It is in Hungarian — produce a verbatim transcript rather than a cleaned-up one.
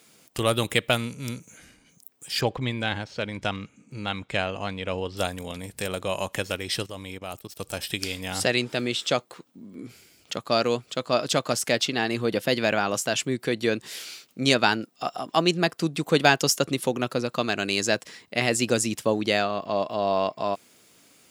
tulajdonképpen sok mindenhez szerintem nem kell annyira hozzányúlni. Tényleg a, a kezelés az, ami változtatást igényel. Szerintem is csak, csak arról, csak, a, csak azt kell csinálni, hogy a fegyverválasztás működjön. Nyilván, a, amit meg tudjuk, hogy változtatni fognak, az a kameranézet. Ehhez igazítva ugye a, a, a, a